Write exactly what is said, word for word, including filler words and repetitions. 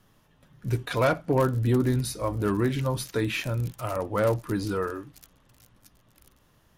The clapboard buildings of the original station are well preserved.